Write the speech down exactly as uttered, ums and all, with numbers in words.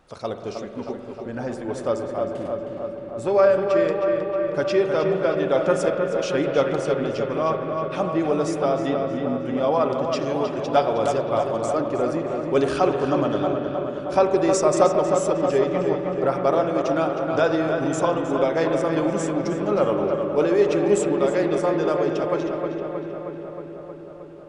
ته خلک تشویق نه کړو من حیث د استاد فعال کیږي زه وایم چې که چېرته موږ د ډاکټر صاحب شهید ډاکټر صاحب نجیب الله هم دې ولسته دې دنیاوالو ته چغې ورکړه چې دغه وضعیت په افغانستان کې راځي ولې خلکو نه منله خلکو د احساسات په خصوص مجاهدینو رهبرانو ویل چې نه دا د روسانو ګوډاګۍ نظام د وروسته وجود نه لرلو ولې ویل چې روس ګوډاګۍ نظام دی دا باید چاپه شي